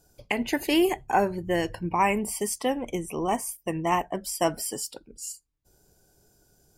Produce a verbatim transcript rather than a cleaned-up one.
Entropy of the combined system is less than that of subsystems.